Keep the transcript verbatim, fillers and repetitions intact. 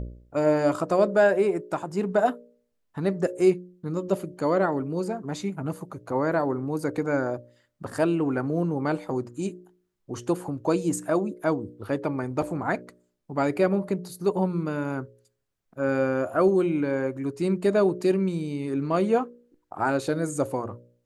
آه خطوات بقى ايه التحضير بقى. هنبدأ ايه ننضف الكوارع والموزة. ماشي، هنفك الكوارع والموزة كده بخل وليمون وملح ودقيق، واشطفهم كويس قوي قوي لغاية اما ينضفوا معاك. وبعد كده ممكن تسلقهم آه آه اول آه، جلوتين كده، وترمي المية علشان الزفارة.